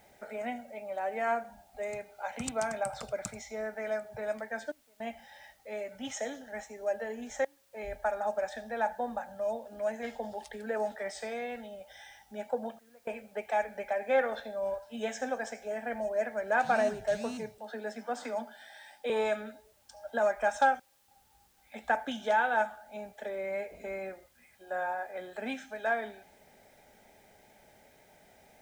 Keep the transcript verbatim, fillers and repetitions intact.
tienes en el área de arriba, en la superficie de la, de la embarcación, tiene eh, diésel, residual de diésel eh, para las operaciones de las bombas. No, no es el combustible Bunker C ni, ni es combustible de, car de carguero, sino, y eso es lo que se quiere remover, ¿verdad? Para evitar cualquier posible situación. Eh, la barcaza está pillada entre eh, la, el reef, ¿verdad? El,